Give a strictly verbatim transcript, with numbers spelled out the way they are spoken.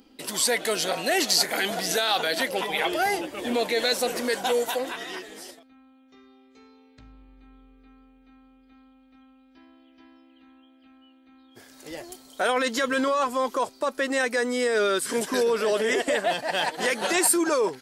Et tout ça, quand je ramenais, je dis c'est quand même bizarre. Ben, j'ai compris après. Il manquait vingt centimètres d'eau au fond. Alors les Diables Noirs vont encore pas peiner à gagner euh, ce concours aujourd'hui. Il n'y a que des sous l'eau.